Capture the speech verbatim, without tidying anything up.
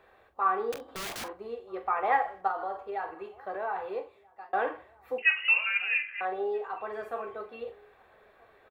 पाणी अगदी पाण्याबाबत हे अगदी खरं आहे, कारण आणि आपण जसं म्हणतो की